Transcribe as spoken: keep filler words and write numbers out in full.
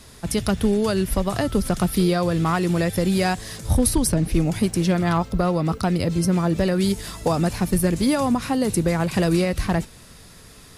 الحديقة والفضاءات الثقافية والمعالم الأثرية خصوصا في محيط جامع عقبة ومقام أبي زمعة البلوي ومتحف الزربية ومحلات بيع الحلويات حركة